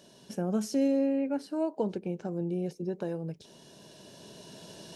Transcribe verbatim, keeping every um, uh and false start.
ですね、私が小学校の時に多分 ディーエス 出たような気